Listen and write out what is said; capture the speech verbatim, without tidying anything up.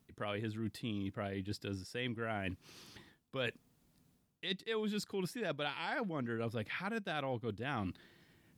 probably his routine. He probably just does the same grind. But it it was just cool to see that. But I wondered, I was like, how did that all go down?